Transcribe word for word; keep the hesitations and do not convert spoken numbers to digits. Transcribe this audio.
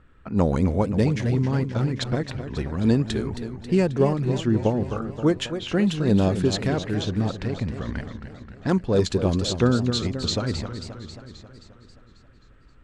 Knowing what danger he might unexpectedly run into, he had drawn his revolver, which, strangely enough, his captors had not taken from him, and placed it on the stern seat beside him.